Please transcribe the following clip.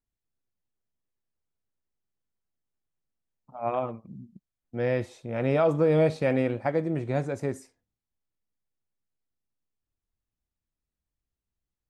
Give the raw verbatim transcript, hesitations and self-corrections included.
اه ماشي، يعني قصدي ماشي، يعني الحاجة دي مش جهاز أساسي.